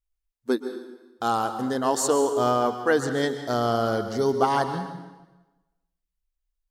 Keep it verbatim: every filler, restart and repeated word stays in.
But uh, and then also uh, President uh, Joe Biden